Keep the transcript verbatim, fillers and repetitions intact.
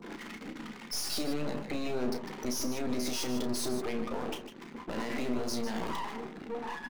Skilling appealed this new decision to the Supreme Court, but appeal was denied.